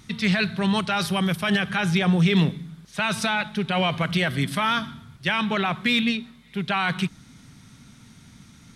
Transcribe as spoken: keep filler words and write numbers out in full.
Health promoters wamefanya kazi ya muhimu. Sasa tutawapatia vifaa. Jambo la pili, tutahakikisha